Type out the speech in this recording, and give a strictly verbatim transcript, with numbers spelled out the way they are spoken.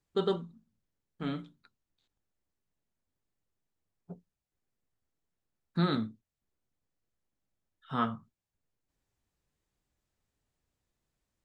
तो तो हम्म। हम्म। हाँ।